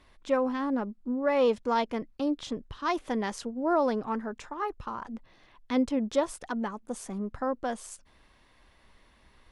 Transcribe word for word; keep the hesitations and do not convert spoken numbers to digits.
Johanna raved like an ancient pythoness whirling on her tripod, and to just about the same purpose.